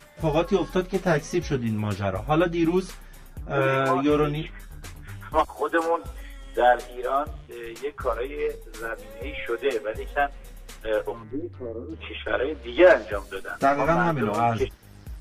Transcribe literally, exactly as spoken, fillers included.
اتفاقاتی افتاد که تکذیب شد این ماجرا. حالا دیروز یورونی ما خودمون در ایران یک کارهای زمینه‌ای شده ولی کن عمده کارا رو کشورهای دیگه انجام دادن. دقیقاً همین رو